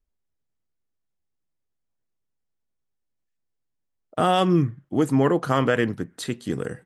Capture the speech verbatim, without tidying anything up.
Um, with Mortal Kombat in particular.